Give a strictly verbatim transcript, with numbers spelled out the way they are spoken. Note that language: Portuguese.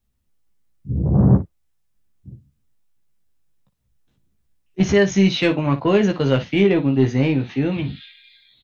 E você assiste alguma coisa com a sua filha, algum desenho, filme?